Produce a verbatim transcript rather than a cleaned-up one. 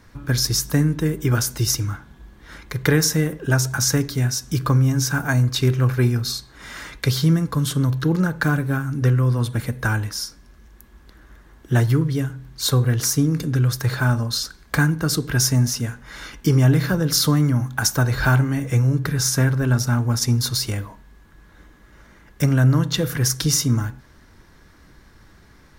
persistente y vastísima, que crece las acequias y comienza a henchir los ríos, que gimen con su nocturna carga de lodos vegetales. La lluvia sobre el zinc de los tejados canta su presencia y me aleja del sueño hasta dejarme en un crecer de las aguas sin sosiego. En la noche fresquísima